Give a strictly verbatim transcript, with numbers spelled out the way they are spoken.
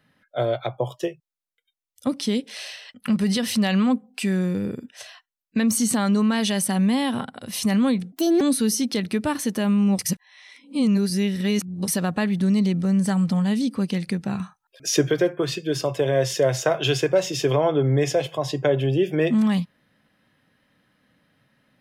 euh, apporter. Ok. On peut dire finalement que, même si c'est un hommage à sa mère, finalement, il dénonce aussi quelque part cet amour. Et n'oserait, ça va pas lui donner les bonnes armes dans la vie, quoi, quelque part. C'est peut-être possible de s'intéresser à ça. Je sais pas si c'est vraiment le message principal du livre, mais... Ouais.